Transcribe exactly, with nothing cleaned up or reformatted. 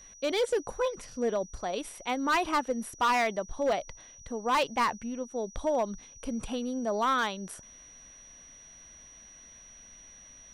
It is a quaint little place and might have inspired the poet to write that beautiful poem containing the lines,